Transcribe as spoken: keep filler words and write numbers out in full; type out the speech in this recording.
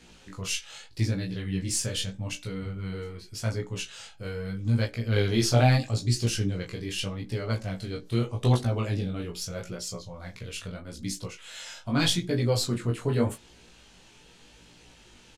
tizenegyre ugye visszaesett most százalékos növek, részarány, az biztos, hogy növekedésre van ítélve, tehát hogy a, tör, a tortából egyre nagyobb szelet lesz az online kereskedelem, ez biztos. A másik pedig az, hogy, hogy hogyan